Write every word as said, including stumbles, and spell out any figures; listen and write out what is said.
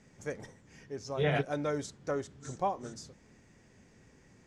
thing. It's like, yeah. and those those compartments